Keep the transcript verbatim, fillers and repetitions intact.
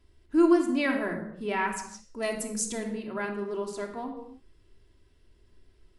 "Who was near her?" he asked, glancing sternly around the little circle.